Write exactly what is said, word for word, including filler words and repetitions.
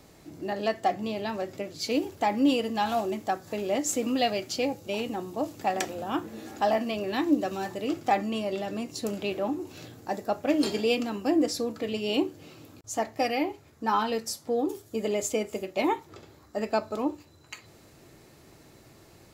நல்லா தண்ணியெல்லாம் வற்றிடுச்சு. தண்ணி இருந்தாலும் ஒன்றும் தப்பு இல்லை, சிம்மில் வச்சு அப்படியே நம்ம கலரலாம். கலர்னிங்கன்னா இந்த மாதிரி தண்ணி எல்லாமே சுண்டிடும். அதுக்கப்புறம் இதிலே நம்ம இந்த சூட்டுலேயே சர்க்கரை நாலு ஸ்பூன் இதில் சேர்த்துக்கிட்டேன். அதுக்கப்புறம்